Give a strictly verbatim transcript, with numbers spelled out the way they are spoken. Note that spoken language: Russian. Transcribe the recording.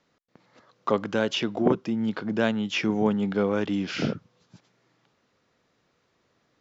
когда чего ты никогда ничего не говоришь